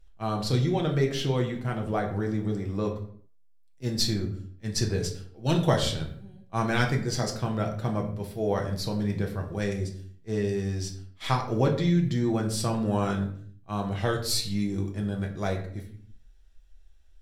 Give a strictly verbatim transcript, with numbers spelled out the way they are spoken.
Um, so you want to make sure you kind of like really, really look into into this. One question, um, and I think this has come up, come up before in so many different ways, is how, what do you do when someone um, hurts you in an, like if